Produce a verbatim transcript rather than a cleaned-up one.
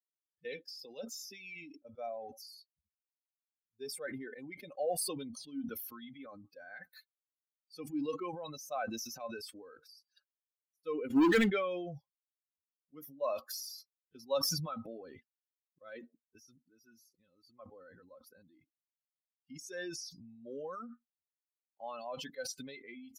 picks. So let's see about this right here. And we can also include the freebie on Dak. So if we look over on the side, this is how this works. So if we're going to go with Lux, because Lux is my boy, right? This is, this is, you know, this is my boy right here, Lux Endy. He says more on Audric Estimate, eighty